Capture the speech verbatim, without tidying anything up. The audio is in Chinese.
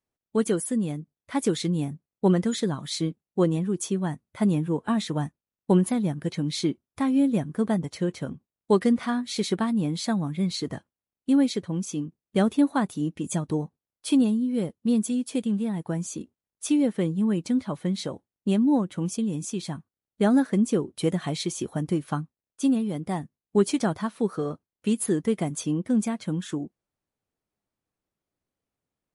我九四年，他九十年，我们都是老师，我年入七万，他年入二十万，我们在两个城市，大约两个半的车程。我跟他是十八年上网认识的，因为是同行，聊天话题比较多。去年一月面基确定恋爱关系，七月份因为争吵分手，年末重新联系上，聊了很久，觉得还是喜欢对方。今年元旦我去找他复合，彼此对感情更加成熟。